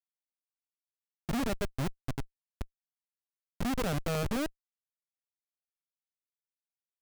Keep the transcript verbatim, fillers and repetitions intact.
그리고 난 다음에